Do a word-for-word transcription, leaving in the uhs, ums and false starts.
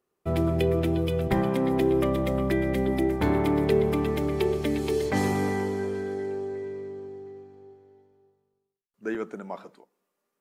ദൈവത്തിന് മഹത്വം.